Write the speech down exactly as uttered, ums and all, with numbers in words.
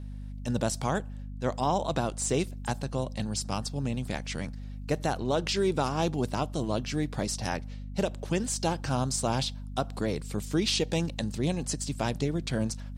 And the best part? They're all about safe, ethical, and responsible manufacturing. Get that luxury vibe without the luxury price tag. Hit up quince.com slash upgrade for free shipping and three sixty-five day returns